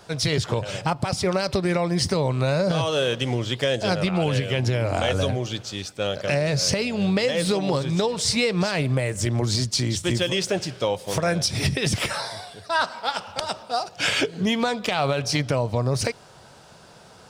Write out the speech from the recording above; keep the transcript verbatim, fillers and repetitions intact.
Francesco, appassionato di Rolling Stone? Eh? No, di musica in generale. Ah, di musica in generale. Mezzo musicista. Eh, sei un mezzo, mezzo musicista. Non si è mai mezzi musicisti. Specialista in citofono. Francesco. Mi mancava il citofono. Sai